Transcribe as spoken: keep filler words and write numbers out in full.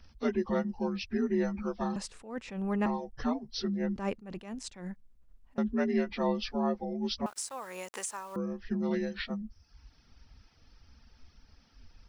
Lady Glencore's beauty and her vast fortune were now counts in the indictment against her, and many a jealous rival was not sorry at this hour of humiliation.